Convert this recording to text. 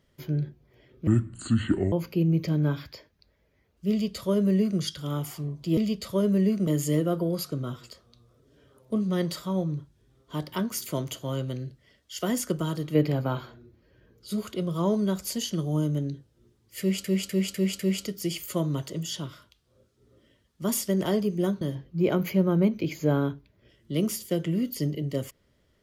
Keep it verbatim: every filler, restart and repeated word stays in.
Wird sich aufgehen Mitternacht. Will die Träume Lügen strafen, die will die Träume Lügen er selber groß gemacht. Und mein Traum hat Angst vorm Träumen, schweißgebadet wird er wach, sucht im Raum nach Zwischenräumen, fürcht, fürcht, fürcht, fürcht, fürchtet sich vor Matt im Schach. Was, wenn all die Blanke, die am Firmament ich sah, längst verglüht sind in der